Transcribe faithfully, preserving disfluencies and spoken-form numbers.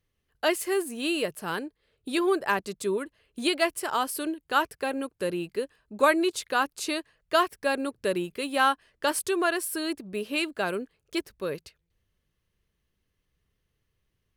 أسۍ حظ یی یژھان یِہُنٛد ایٹِچوٗڑ یہِ گژھِ آسُن کتھ کرنُک طریقہٕ گۄڈنِچ کتھ چھِ کتھ کرنُک طریقہٕ یا کسٹمرس سۭتۍ بِہیو کرُن کِتھ پٲٹھۍ۔